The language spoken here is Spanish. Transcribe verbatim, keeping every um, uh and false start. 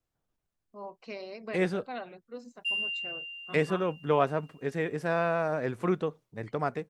Ok, bueno, Eso, prepararlo en cruz está como chévere. eso Ajá. lo, lo vas a, ese, esa, el fruto del tomate,